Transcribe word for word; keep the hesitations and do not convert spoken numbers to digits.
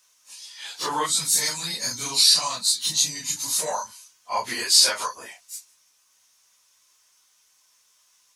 The Rosen family and Bill Shantz continue to perform, albeit separately.